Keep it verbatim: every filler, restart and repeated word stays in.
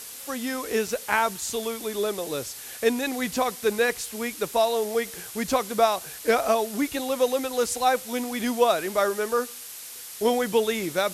for you is absolutely limitless. And then we talked the next week, the following week, we talked about uh, uh, we can live a limitless life when we do what? Anybody remember? When we believe.